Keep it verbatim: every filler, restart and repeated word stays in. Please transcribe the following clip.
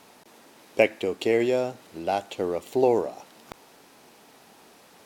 Pectocarya lateriflora.